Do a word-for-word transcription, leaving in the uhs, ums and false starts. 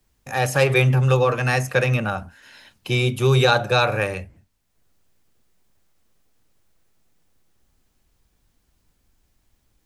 ऐसा इवेंट हम लोग ऑर्गेनाइज करेंगे ना कि जो यादगार रहे।